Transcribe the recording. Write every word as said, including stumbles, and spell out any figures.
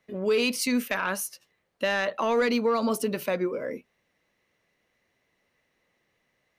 way too fast that already we're almost into February.